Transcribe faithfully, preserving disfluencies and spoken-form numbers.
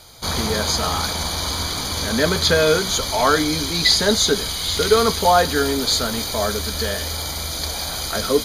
P S I. And nematodes are U V sensitive, so don't apply during the sunny part of the day. I hope